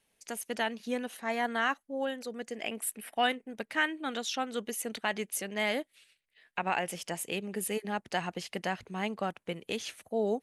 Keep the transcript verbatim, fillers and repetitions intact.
dass wir dann hier eine Feier nachholen, so mit den engsten Freunden, Bekannten und das schon so ein bisschen traditionell. Aber als ich das eben gesehen habe, da habe ich gedacht, mein Gott, bin ich froh,